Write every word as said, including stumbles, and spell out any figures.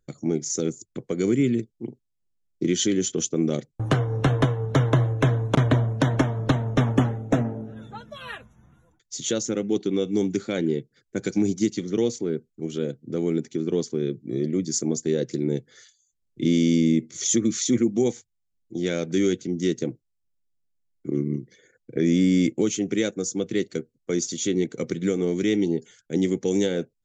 Мы поговорили и решили, что штандарт. Сейчас я работаю на одном дыхании, так как мои дети взрослые, уже довольно-таки взрослые люди, самостоятельные. И всю, всю любовь я отдаю этим детям. И очень приятно смотреть, как по истечении определенного времени они выполняют